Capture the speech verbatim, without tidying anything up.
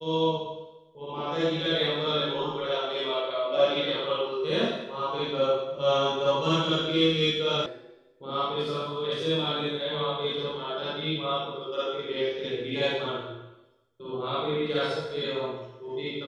वो माता जी का टेंपल है, बहुत बड़ा अम्बे माँ का अंबाजी टेंपल बोलते हैं। वहाँ पे गब्बर करके एक वहाँ पे सब ऐसे मान्यता है, वहाँ पे जो माता जी माँ को करके बैठते हैं विराजमान, तो वहाँ पे भी जा सकते हैं हम, वो भी